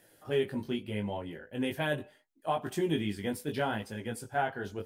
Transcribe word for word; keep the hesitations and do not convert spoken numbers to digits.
played a complete game all year. And they've had opportunities against the Giants and against the Packers with